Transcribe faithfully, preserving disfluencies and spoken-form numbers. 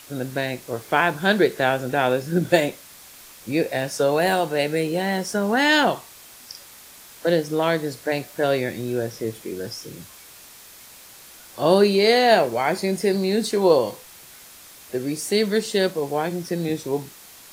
in the bank or five hundred thousand dollars in the bank, you S O L, baby. You S O L. What is largest bank failure in U S history? Let's see. Oh, yeah. Washington Mutual. The receivership of Washington Mutual